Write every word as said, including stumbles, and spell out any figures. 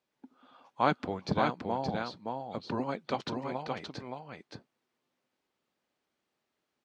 I pointed I out pointed Mars, out Mars, a bright dot, a bright of, light. dot of light.